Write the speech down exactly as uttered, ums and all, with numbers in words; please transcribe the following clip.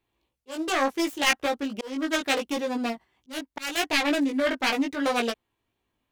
എന്റെ ഓഫീസ് ലാപ്ടോപ്പിൽ ഗെയിമുകൾ കളിക്കരുതെന്ന് ഞാൻ പല തവണ നിന്നോട് പറഞ്ഞിട്ടുള്ളതല്ലേ.